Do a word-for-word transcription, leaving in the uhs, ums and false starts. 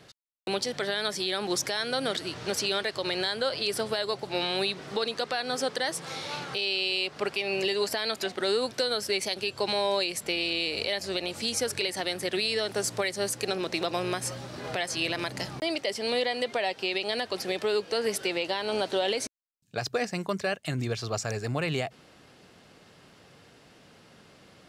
Muchas personas nos siguieron buscando, nos, nos siguieron recomendando y eso fue algo como muy bonito para nosotras eh, porque les gustaban nuestros productos, nos decían que cómo este, eran sus beneficios, que les habían servido, entonces por eso es que nos motivamos más para seguir la marca. Una invitación muy grande para que vengan a consumir productos este, veganos, naturales. Las puedes encontrar en diversos bazares de Morelia.